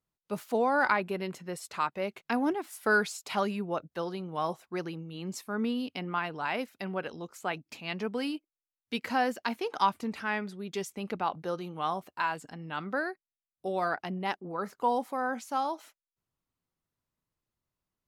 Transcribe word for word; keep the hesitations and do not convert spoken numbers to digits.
Before I get into this topic, I want to first tell you what building wealth really means for me in my life and what it looks like tangibly, because I think oftentimes we just think about building wealth as a number or a net worth goal for ourselves.